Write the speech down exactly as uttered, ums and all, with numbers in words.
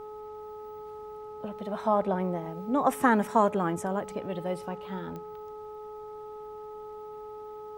A bit of a hard line there. Not a fan of hard lines, so I like to get rid of those if I can.